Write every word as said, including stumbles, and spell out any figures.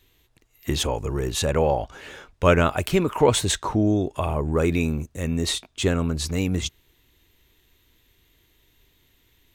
is all there is at all. But uh, I came across this cool uh, writing, and this gentleman's name is